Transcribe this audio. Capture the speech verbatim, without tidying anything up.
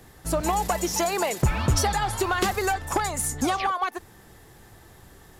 So nobody shaming. Shout outs to my heavy load queens.